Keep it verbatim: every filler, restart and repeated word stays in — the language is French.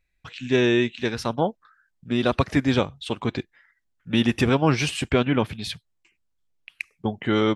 qu'il est, qu'il est récemment, mais il impactait déjà sur le côté. Mais il était vraiment juste super nul en finition. Donc, euh,